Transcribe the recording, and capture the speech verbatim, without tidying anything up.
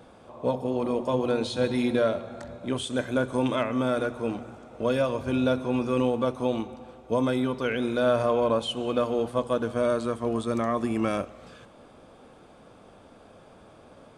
وقولوا قولا سديدا يصلح لكم أعمالكم ويغفر لكم ذنوبكم ومن يطع الله ورسوله فقد فاز فوزا عظيما.